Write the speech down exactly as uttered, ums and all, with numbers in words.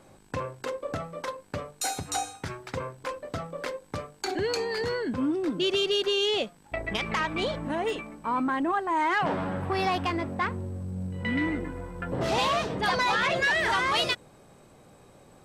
อืมอืมดีดีดีดีงั้นตามนี้เฮ้ยออมมาโน่แล้วคุยอะไรกันนะจ๊ะอืมเฮ้ยจับไว้นะจับไว้นะ